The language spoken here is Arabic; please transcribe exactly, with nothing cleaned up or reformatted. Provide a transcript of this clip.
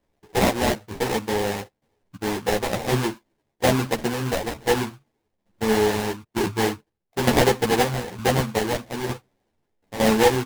وإعلان كده ب- ب- بأداء حلو، تعمل تقييم بأداء حلو، ب- ب- ب- كل حاجة بتبقى باينة قدامك بألوان حلوة، آه، زي